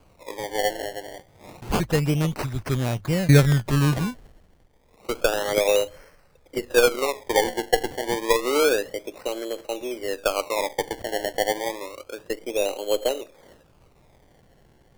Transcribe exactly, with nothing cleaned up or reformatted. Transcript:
C'est un domaine qui vous tenait à cœur, l'ornithologie? C'est ça, alors, euh, et ce blanc, c'est la liste de protection des oiseaux, ça a été créé en mille neuf cent douze par rapport à la protection des materomènes, ceci en Bretagne.